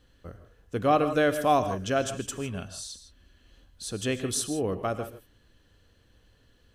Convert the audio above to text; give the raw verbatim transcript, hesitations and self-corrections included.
The God of their father, judge between us. So Jacob swore by the